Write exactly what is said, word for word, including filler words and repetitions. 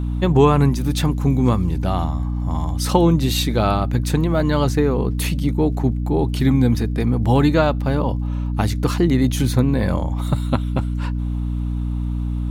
뭐 하는지도 참 궁금합니다. 어, 서은지 씨가 백천님 안녕하세요. 튀기고 굽고 기름 냄새 때문에 머리가 아파요. 아직도 할 일이 줄 섰네요.